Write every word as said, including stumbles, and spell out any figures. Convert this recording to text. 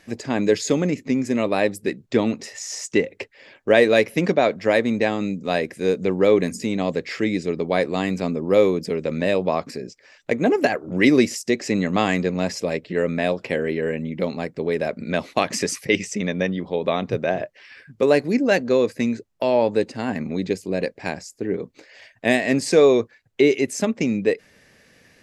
the time. There's so many things in our lives that don't stick, right? Like think about driving down like the, the road and seeing all the trees or the white lines on the roads or the mailboxes. Like none of that really sticks in your mind unless like you're a mail carrier and you don't like the way that mailbox is facing and then you hold on to that. But like we let go of things all the time. We just let it pass through. And, and so it, it's something that